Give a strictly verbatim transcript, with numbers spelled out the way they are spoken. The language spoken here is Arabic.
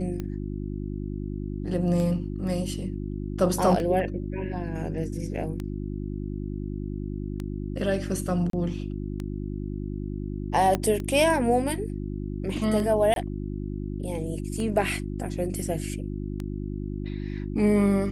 لبنان ماشي. طب اه، اسطنبول، الورق بتاعها لذيذ قوي. ايه رأيك في اسطنبول؟ آه، تركيا عموما محتاجة مم. ورق يعني كتير بحت عشان تسافري. مم.